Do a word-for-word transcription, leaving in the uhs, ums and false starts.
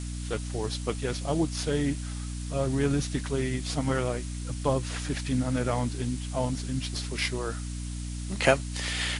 set forth. But yes, I would say uh, realistically somewhere like above fifteen hundred ounce, inch, ounce inches for sure. Okay.